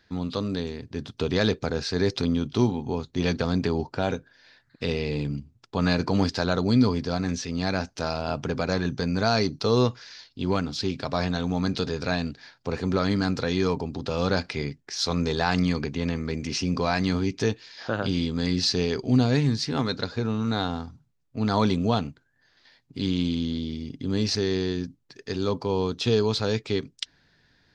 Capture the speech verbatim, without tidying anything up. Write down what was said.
un montón de, de tutoriales para hacer esto en YouTube. Vos directamente buscar, eh, poner cómo instalar Windows y te van a enseñar hasta a preparar el pendrive, todo. Y bueno, sí, capaz en algún momento te traen, por ejemplo, a mí me han traído computadoras que son del año, que tienen veinticinco años, ¿viste? Y me dice, una vez encima me trajeron una, una All-in-One. Y, y me dice el loco, che, vos sabés que